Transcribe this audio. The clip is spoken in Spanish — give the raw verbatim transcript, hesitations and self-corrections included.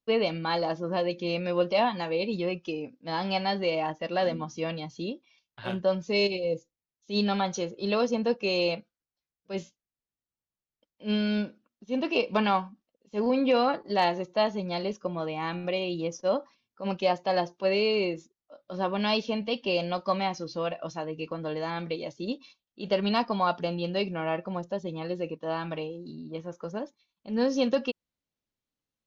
Estuve de malas, o sea, de que me volteaban a ver y yo de que me dan ganas de hacerla de emoción y así. Ajá. Entonces, sí, no manches. Y luego siento que, pues, mm, siento que, bueno, según yo, las estas señales como de hambre y eso, como que hasta las puedes, o sea, bueno, hay gente que no come a sus horas, o sea, de que cuando le da hambre y así, y termina como aprendiendo a ignorar como estas señales de que te da hambre y esas cosas. Entonces siento